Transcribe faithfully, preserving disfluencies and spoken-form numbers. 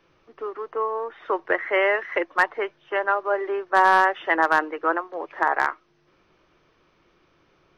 درود و صبح بخیر خدمت جناب عالی و شنوندگان محترم.